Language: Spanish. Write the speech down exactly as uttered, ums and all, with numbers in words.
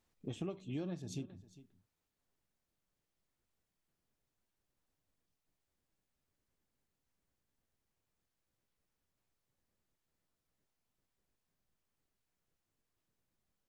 Eso es lo que yo necesito.